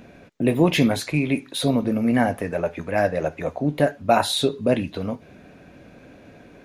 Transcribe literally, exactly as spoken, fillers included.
Le voci maschili sono denominate dalla più grave alla più acuta basso, baritono.